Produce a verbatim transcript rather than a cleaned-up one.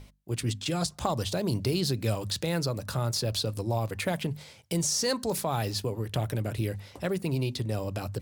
which was just published, I mean days ago, expands on the concepts of the law of attraction and simplifies what we're talking about here, everything you need to know about the